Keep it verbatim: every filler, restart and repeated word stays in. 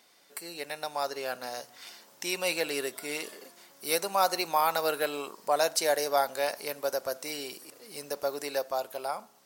என்னென்ன மாதிரியான தீமைகள் இருக்குது, எது மாதிரி மாணவர்கள் வளர்ச்சி அடைவாங்க என்பதை பற்றி இந்த பகுதியில் பார்க்கலாம்.